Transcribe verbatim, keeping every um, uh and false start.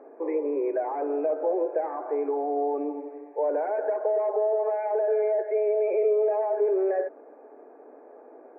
به لعلكم تعقلون ولا تقربوا مال اليتيم إلا بالتي